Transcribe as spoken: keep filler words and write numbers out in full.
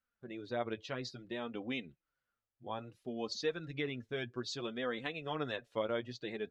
and he was able to chase them down to win. One, four, seventh getting third, Priscilla Mary, hanging on in that photo just ahead of